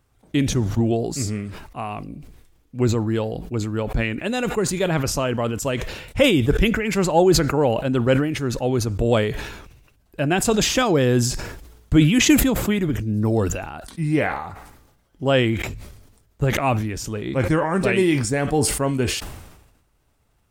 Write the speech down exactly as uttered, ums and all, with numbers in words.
into rules mm-hmm. um, was a real was a real pain. And then of course you got to have a sidebar that's like, hey, the Pink Ranger is always a girl and the Red Ranger is always a boy, and that's how the show is. But you should feel free to ignore that. Yeah, like, like obviously, like there aren't like, any examples from the show